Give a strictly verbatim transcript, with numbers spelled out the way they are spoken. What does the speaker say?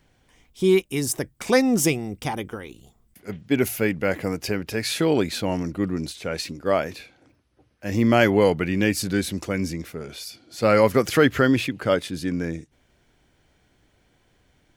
Here is the cleansing category. A bit of feedback on the Timber text. Surely Simon Goodwin's chasing great, and he may well, but he needs to do some cleansing first. So I've got three premiership coaches in there.